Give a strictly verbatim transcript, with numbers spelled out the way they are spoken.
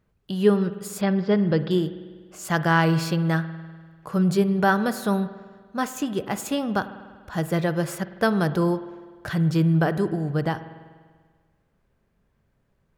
ꯌꯨꯝ ꯁꯦꯝꯖꯟꯕꯒꯤ ꯁꯒꯥꯏꯁꯤꯡꯅ ꯈꯨꯝꯖꯤꯟꯕ ꯑꯃꯁꯨꯡ ꯃꯁꯤꯒꯤ ꯑꯁꯦꯡꯕ ꯐꯖꯔꯕ ꯁꯛꯇꯝ ꯑꯗꯨ ꯈꯟꯖꯤꯟꯕ ꯑꯗꯨ ꯎꯕꯗ